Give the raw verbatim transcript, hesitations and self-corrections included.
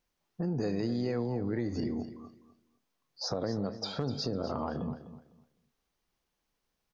Anda ad iyi-yawi ubrid-iw, ṣṣrin ṭṭfen-tt iderɣalen.